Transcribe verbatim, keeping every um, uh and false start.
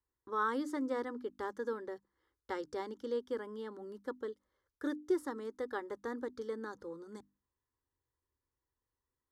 വായുസഞ്ചാരം കിട്ടാത്തതുകൊണ്ട് ടൈറ്റാനിക്കിലേക്ക് ഇറങ്ങിയ മുങ്ങിക്കപ്പൽ കൃത്യസമയത്ത് കണ്ടെത്താൻ പറ്റില്ലെന്നാ തോന്നുന്നേ.